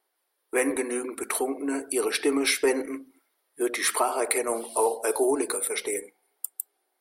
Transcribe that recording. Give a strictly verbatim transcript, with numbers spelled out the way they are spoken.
Wenn genügend Betrunkene ihre Stimme spenden, wird die Spracherkennung auch Alkoholiker verstehen.